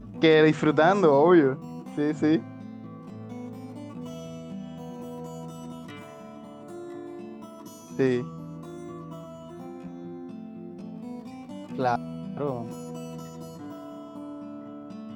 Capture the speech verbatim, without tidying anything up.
Que disfrutando, obvio. Sí, sí. Sí, claro.